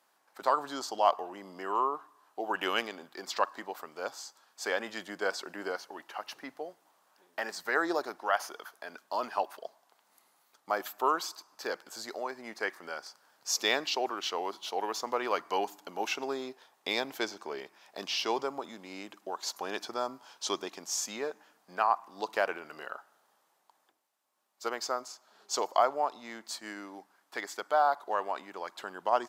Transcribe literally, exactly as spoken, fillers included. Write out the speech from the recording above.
Photographers do this a lot where we mirror what we're doing and instruct people from this. Say, I need you to do this or do this, or we touch people. And it's very like aggressive and unhelpful. My first tip, this is the only thing you take from this, stand shoulder to shoulder with somebody, like both emotionally and physically, and show them what you need or explain it to them so that they can see it, not look at it in a mirror. Does that make sense? So if I want you to take a step back, or I want you to like turn your body